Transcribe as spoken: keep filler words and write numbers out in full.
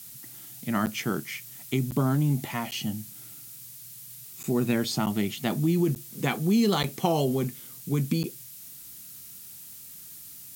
in our church, a burning passion for their salvation, that we would, that we like Paul would, would be